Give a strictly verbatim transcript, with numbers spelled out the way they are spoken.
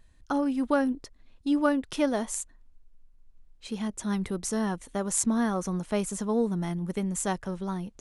"Oh, you won't, you won't kill us." She had time to observe that there were smiles on the faces of all the men within the circle of light.